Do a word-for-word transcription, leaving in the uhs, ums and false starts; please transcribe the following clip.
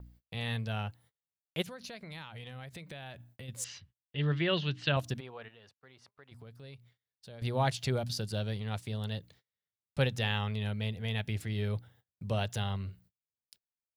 And uh, it's worth checking out. You know, I think that it's it reveals itself to be what it is pretty pretty quickly. So if you watch two episodes of it, you're not feeling it, put it down. You know, it may, it may not be for you. But um,